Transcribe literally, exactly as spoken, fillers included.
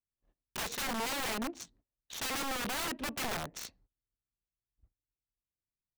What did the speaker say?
que són molt lents, solen morir atropellats.